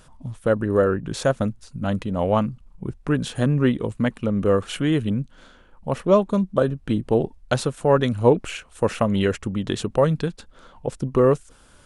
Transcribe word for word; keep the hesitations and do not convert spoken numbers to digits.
on February the seventh, nineteen oh one, with Prince Henry of Mecklenburg-Schwerin, was welcomed by the people as affording hopes, for some years to be disappointed, of the birth